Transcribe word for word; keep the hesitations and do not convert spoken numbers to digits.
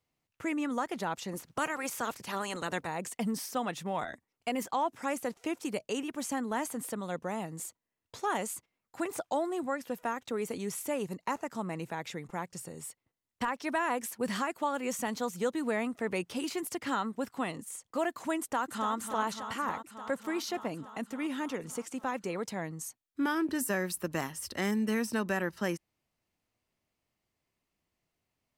premium luggage options, buttery soft Italian leather bags, and so much more. And is all priced at fifty to eighty percent less than similar brands. Plus, Quince only works with factories that use safe and ethical manufacturing practices. Pack your bags with high-quality essentials you'll be wearing for vacations to come with Quince. Go to quince.com slash pack for free shipping and three sixty-five day returns. Mom deserves the best, and there's no better place.